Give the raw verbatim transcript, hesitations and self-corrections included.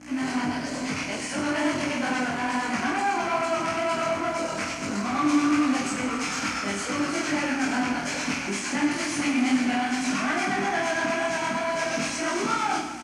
It's time to sing and dance.